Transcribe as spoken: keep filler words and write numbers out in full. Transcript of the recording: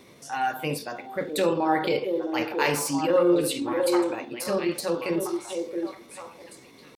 Uh, things about the crypto market, like I C Os, you want to talk about utility tokens.